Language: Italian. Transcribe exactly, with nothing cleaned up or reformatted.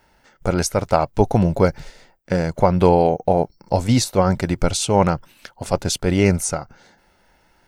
per le startup, o comunque eh, quando ho, ho visto anche di persona, ho fatto esperienza